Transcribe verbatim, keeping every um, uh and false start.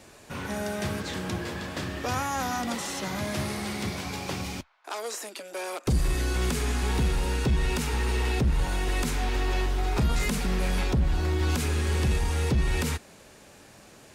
had you by my side. I was thinking about